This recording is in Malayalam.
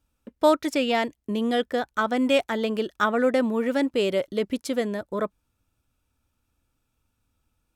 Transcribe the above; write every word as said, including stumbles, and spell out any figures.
റിപ്പോർട്ട് ചെയ്യാൻ നിങ്ങൾക്ക് അവന്റെ അല്ലെങ്കിൽ അവളുടെ മുഴുവൻ പേര് ലഭിച്ചുവെന്ന് ഉറപ്പാക്കണം.